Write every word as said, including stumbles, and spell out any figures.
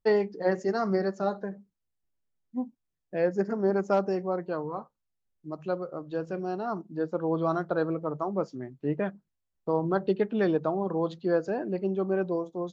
एक ऐसे ना मेरे साथ, ऐसे ना मेरे साथ एक बार क्या हुआ, मतलब अब जैसे मैं ना, जैसे रोजाना ट्रेवल करता हूँ बस में, ठीक है, तो मैं टिकट ले लेता हूँ रोज की वैसे, लेकिन जो मेरे दोस्त दोस्त